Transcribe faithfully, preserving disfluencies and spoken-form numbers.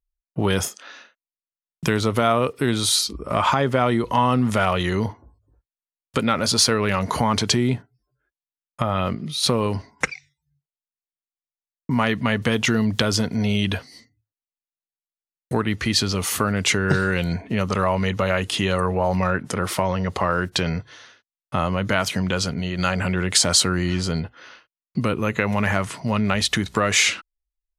with there's a val- there's a high value on value, but not necessarily on quantity. Um, so my my bedroom doesn't need forty pieces of furniture and, you know, that are all made by IKEA or Walmart that are falling apart. And uh, my bathroom doesn't need nine hundred accessories. And, but like, I want to have one nice toothbrush